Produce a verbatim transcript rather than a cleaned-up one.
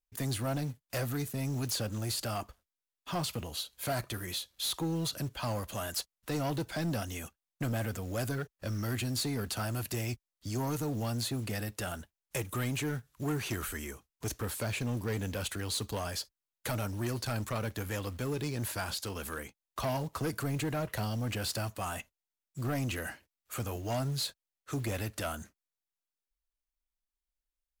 things running, everything would suddenly stop. Hospitals, factories, schools, and power plants, they all depend on you. No matter the weather, emergency, or time of day, you're the ones who get it done. At Grainger, we're here for you with professional-grade industrial supplies. Count on real-time product availability and fast delivery. Call, click Grainger dot com, or just stop by. Grainger, for the ones who get it done.